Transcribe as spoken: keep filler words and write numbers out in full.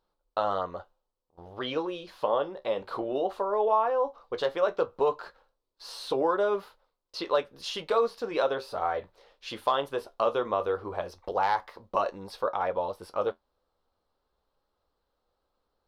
um, really fun and cool for a while, which I feel like the book sort of, she, like, she goes to the other side. She finds this other mother who has black buttons for eyeballs, this other